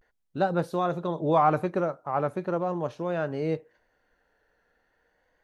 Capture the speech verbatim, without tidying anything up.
لا بس هو على فكره، وعلى فكره على فكره بقى المشروع يعني ايه،